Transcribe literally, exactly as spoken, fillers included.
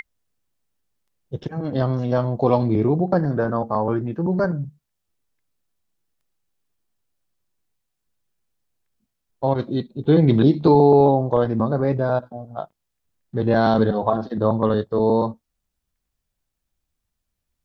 Itu yang yang yang Kolong Biru bukan, yang Danau Kaolin itu bukan. Oh, itu, itu yang di Belitung. Kalau yang di Bangka beda. Beda beda lokasi dong kalau itu.